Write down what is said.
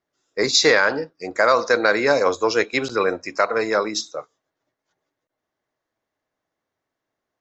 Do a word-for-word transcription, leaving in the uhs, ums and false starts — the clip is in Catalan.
Eixe any encara alternaria els dos equips de l'entitat reialista.